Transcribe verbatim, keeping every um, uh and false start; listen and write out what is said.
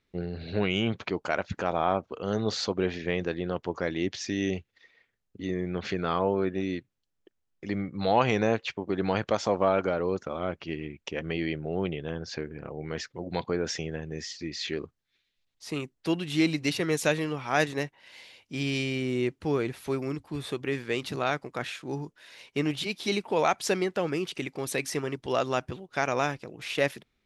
um ruim, porque o cara fica lá anos sobrevivendo ali no apocalipse e, e no final ele ele morre, né? Tipo, ele morre pra salvar a garota lá, que, que é meio imune, né? Não sei, alguma, alguma coisa assim, né? Nesse estilo. Sim, todo dia ele deixa mensagem no rádio, né? E, pô, ele foi o único sobrevivente lá com o cachorro. E no dia que ele colapsa mentalmente, que ele consegue ser manipulado lá pelo cara lá, que é o chefe